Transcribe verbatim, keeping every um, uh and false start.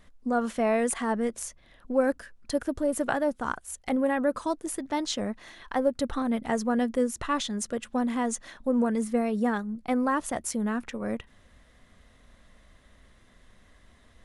Love affairs, habits, work took the place of other thoughts, and when I recalled this adventure, I looked upon it as one of those passions which one has when one is very young, and laughs at soon afterward.